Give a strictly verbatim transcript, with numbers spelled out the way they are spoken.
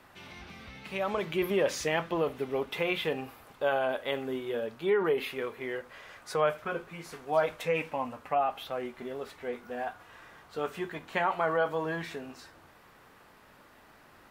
Okay, I'm going to give you a sample of the rotation uh, and the uh, gear ratio here. So I've put a piece of white tape on the prop so you could illustrate that. So if you could count my revolutions,